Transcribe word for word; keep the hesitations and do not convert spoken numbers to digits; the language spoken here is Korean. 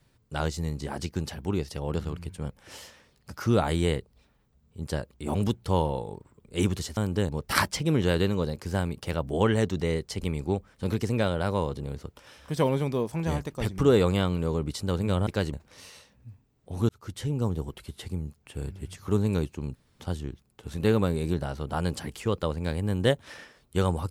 낳으시는지 아직은 잘 모르겠어요. 제가 어려서 그렇겠지만 그 아이의 진짜 영부터 A부터 제하는데 뭐 다 책임을 져야 되는 거잖아요. 그 사람이 걔가 뭘 해도 내 책임이고 저는 그렇게 생각을 하거든요. 그래서 그렇죠. 어느 정도 성장할 네, 때까지 백 퍼센트의 영향력을 미친다고 생각을 할 때까지 어, 그, 그 책임감을 내가 어떻게 책임져야 되지? 그런 생각이 좀 사실 들었어요. 내가 만약 얘기를 낳아서 나는 잘 키웠다고 생각했는데 얘가 뭐